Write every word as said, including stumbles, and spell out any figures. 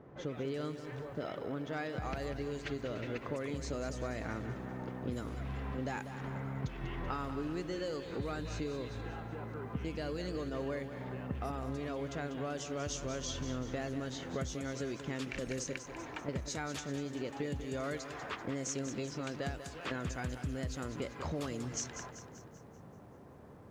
actual video. The OneDrive, all I gotta do is do the recording, so that's why um you know that um we really did a run to think uh, we didn't go nowhere. Um you know, we're trying to rush rush rush you know, get as much rushing yards as we can, because there's like, like a challenge for me to get three hundred yards and then see one game, something like that, and I'm trying to complete that challenge, get coins.